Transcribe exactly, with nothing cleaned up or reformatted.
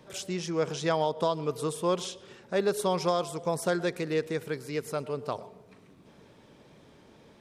prestígio a região autónoma dos Açores, a Ilha de São Jorge, o concelho da Calheta e a freguesia de Santo Antão.